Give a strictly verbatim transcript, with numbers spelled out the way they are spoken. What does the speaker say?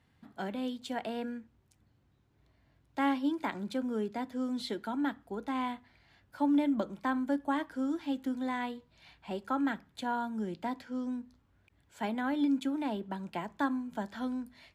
ở đây cho em. Ta hiến tặng cho người ta thương sự có mặt của ta, không nên bận tâm với quá khứ hay tương lai, hãy có mặt cho người ta thương. Phải nói linh chú này bằng cả tâm và thân